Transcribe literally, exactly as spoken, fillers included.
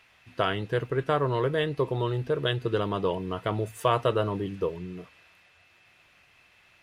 Interpretarono l'evento come un intervento della Madonna camuffata da nobildonna.